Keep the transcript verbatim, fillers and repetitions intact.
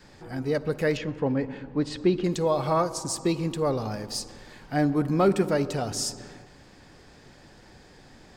and the application from it would speak into our hearts and speak into our lives and would motivate us